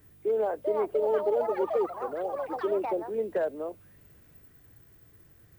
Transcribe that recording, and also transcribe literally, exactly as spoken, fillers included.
Tiene, tiene, tiene un talento que es esto, ¿no? Que tiene un control interno